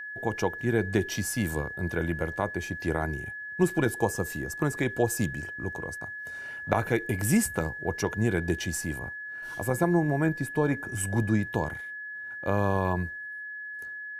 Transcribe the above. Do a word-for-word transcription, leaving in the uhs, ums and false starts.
o ciocnire decisivă între libertate și tiranie. Nu spuneți că o să fie, spuneți că e posibil lucrul ăsta. Dacă există o ciocnire decisivă, asta înseamnă un moment istoric zguduitor.